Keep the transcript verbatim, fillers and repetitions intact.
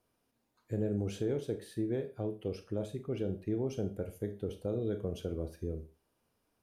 En el museo se exhibe autos clásicos y antiguos en perfecto estado de conservación.